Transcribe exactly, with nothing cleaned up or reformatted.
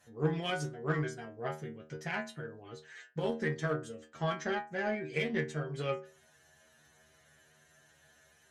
the room was, and the room is now roughly what the taxpayer was, both in terms of contract value and in terms of